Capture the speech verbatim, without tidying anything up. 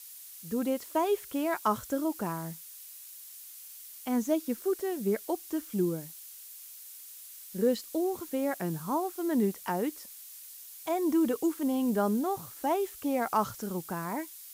Doe dit vijf keer achter elkaar. En zet je voeten weer op de vloer. Rust ongeveer een halve minuut uit en doe de oefening dan nog vijf keer achter elkaar